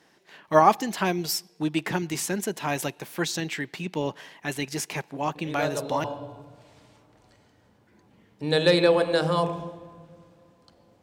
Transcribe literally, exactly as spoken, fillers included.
Or oftentimes we become desensitized like the first century people as they just kept walking by this blind.